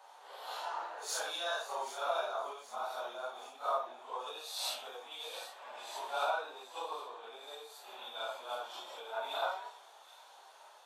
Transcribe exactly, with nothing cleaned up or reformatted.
Seguida desprovisada de la fuerza más habilidad poderes y permite disfrutar de todos los deberes y la ciudad de su ciudadanía.